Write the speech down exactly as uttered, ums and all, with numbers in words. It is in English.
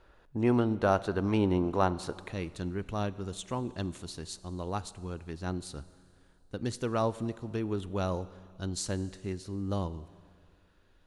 Newman darted a meaning glance at Kate and replied with a strong emphasis on the last word of his answer, that Mister Ralph Nickleby was well and sent his love.